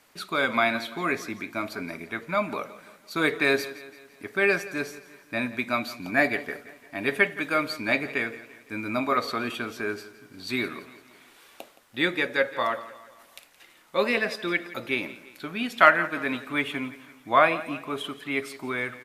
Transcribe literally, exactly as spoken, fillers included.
square minus four A C becomes a negative number. So it is, if it is this, then it becomes negative. And if it becomes negative, then the number of solutions is zero. Do you get that part? Okay, let's do it again. So we started with an equation y equals to three x squared